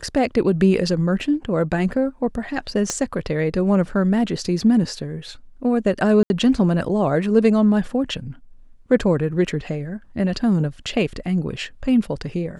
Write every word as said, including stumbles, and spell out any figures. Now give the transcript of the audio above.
expect it would be as a merchant or a banker, or perhaps as secretary to one of Her Majesty's ministers, or that I was a gentleman at large living on my fortune," retorted Richard Hare, in a tone of chafed anguish, painful to hear.